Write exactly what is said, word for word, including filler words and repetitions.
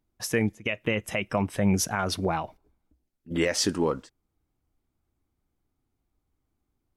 to get their take on things as well. Yes, it would.